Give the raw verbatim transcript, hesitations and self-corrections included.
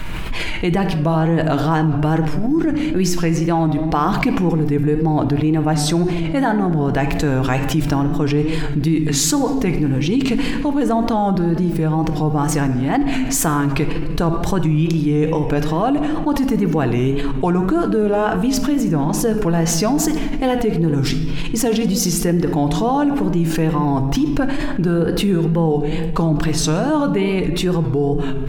Dakbar Rambarpour, vice-président du Parc pour le développement de l'innovation et d'un nombre d'acteurs actifs dans le projet du saut technologique, représentant de différentes provinces iraniennes, cinq top produits liés au pétrole ont été dévoilés au locaux de la vice-présidence pour la science et la technologie. Il s'agit du système de contrôle pour différents types de turbocompresseurs, des turbopompiers